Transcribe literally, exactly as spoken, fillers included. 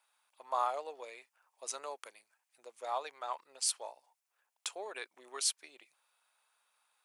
A mile away was an opening in the valley mountainous wall. Toward it we were speeding.